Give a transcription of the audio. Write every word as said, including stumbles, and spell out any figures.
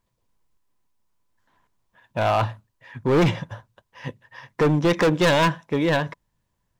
Rồi, quý cưng chứ, cưng chứ hả? Cưng chứ hả?